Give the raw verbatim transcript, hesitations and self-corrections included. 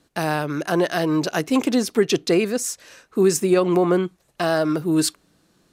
Um, and, and I think it is Bridget Davis, who is the young woman um, who is